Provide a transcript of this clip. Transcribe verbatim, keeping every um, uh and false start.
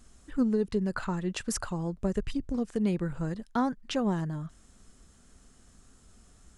who lived in the cottage was called by the people of the neighborhood Aunt Joanna.